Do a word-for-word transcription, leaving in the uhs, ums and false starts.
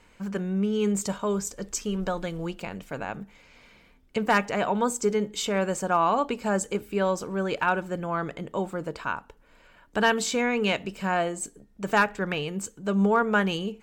of the means to host a team building weekend for them. In fact, I almost didn't share this at all because it feels really out of the norm and over the top. But I'm sharing it because the fact remains, the more money